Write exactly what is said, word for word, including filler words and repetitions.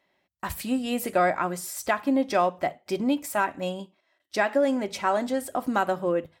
A few years ago, I was stuck in a job that didn't excite me, juggling the challenges of motherhood